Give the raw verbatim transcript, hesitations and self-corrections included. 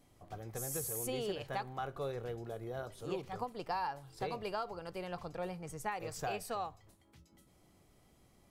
Aparentemente, según sí, dicen, está, está en un marco de irregularidad absoluto. Y está complicado. Sí. Está complicado porque no tienen los controles necesarios. Exacto. Eso